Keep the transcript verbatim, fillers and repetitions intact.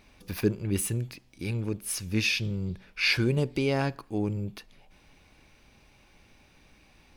befinden. Wir sind irgendwo zwischen Schöneberg und